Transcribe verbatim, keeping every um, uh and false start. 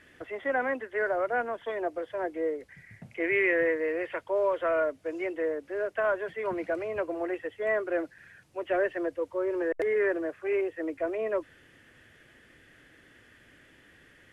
Sinceramente, te digo la verdad, no soy una persona que, que vive de, de, de esas cosas, pendiente. De, está, yo sigo mi camino, como lo hice siempre. Muchas veces me tocó irme de River, me fui, hice mi camino.